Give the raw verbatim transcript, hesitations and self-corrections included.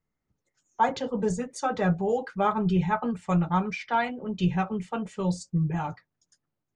Weitere Besitzer der Burg waren die Herren von Ramstein und die Herren von Fürstenberg.